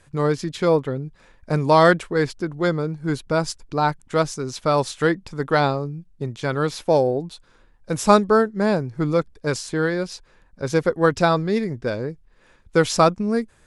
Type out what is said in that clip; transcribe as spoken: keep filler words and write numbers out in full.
noisy children, and large-waisted women whose best black dresses fell straight to the ground in generous folds, and sunburnt men who looked as serious as if it were town meeting day, there suddenly